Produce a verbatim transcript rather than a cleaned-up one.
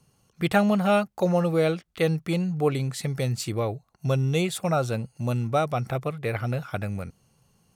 बिथांमोनहा Commonwealth tenpin बलिं चेम्पियनशिपआव मोन नै सनाजों मोन बा बान्थाफोर देरहानो हादोंमोन।